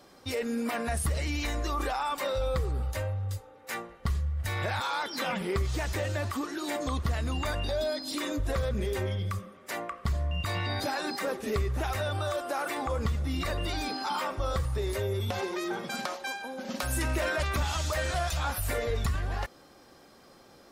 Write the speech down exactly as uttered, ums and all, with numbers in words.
என் மனசை எந்துராவோ ආගහේ යටන කුළුණු තනුවට චින්තනේ කල්පතේ තවම දරුවෝ නිදියති ආමතේ සිතල කාමර අසේ